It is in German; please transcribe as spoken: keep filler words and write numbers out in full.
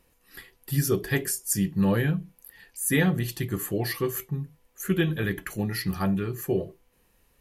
Dieser Text sieht neue, sehr wichtige Vorschriften für den elektronischen Handel vor.